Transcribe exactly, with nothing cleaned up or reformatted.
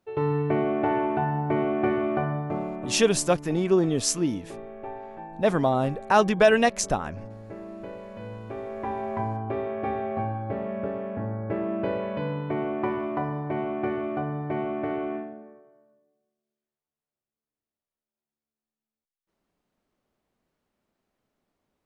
You should have stuck the needle in your sleeve. Never mind, I'll do better next time.